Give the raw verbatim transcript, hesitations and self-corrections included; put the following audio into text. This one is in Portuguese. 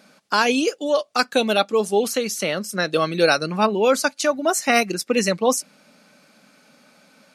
Aí o, a Câmara aprovou os seiscentos, né, deu uma melhorada no valor, só que tinha algumas regras. Por exemplo,